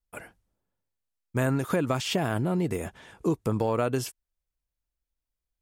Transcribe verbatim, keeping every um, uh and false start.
Men själva kärnan i det uppenbarades